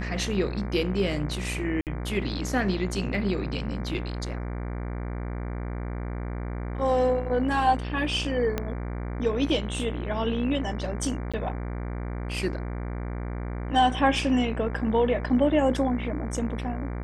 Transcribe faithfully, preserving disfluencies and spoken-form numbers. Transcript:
还是有一点点就是距离，算离得近，但是有一点点距离这样。呃，那它是有一点距离，然后离越南比较近，对吧？是的。那它是那个 Cambodia，Cambodia 的中文是什么？柬埔寨。